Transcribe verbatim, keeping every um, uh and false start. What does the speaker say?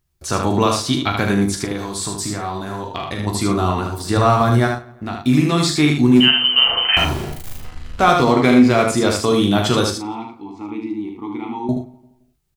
sa v oblasti akademického, sociálneho a emocionálneho vzdelávania na Illinoiskej univerzite. Táto organizácia stojí na čele snahy o zavedenie programov